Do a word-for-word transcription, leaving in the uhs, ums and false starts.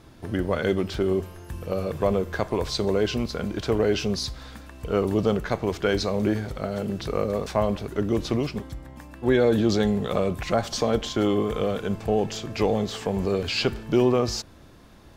We were able to uh, run a couple of simulations and iterations uh, within a couple of days only, and uh, found a good solution. We are using uh, DraftSight to uh, import drawings from the ship builders.